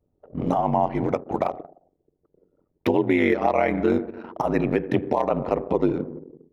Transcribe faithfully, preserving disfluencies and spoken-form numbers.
நாம் ஆகிவிடக்கூடாது. தோல்வியை ஆராய்ந்து அதில் வெற்றி பாடம் கற்பது